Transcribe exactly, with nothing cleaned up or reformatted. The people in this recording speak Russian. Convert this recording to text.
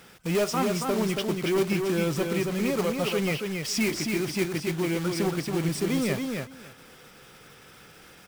Я сам не сторонник, чтобы приводить запретные меры в отношении всех, всех категорий, всего категории населения.